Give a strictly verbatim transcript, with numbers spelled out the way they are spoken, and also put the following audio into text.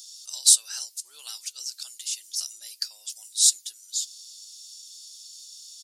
also help rule out other conditions that may cause one's symptoms.